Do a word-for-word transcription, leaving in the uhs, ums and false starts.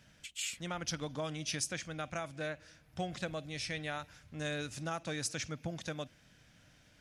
Nie mamy czego gonić, jesteśmy naprawdę punktem odniesienia w NATO, jesteśmy punktem od...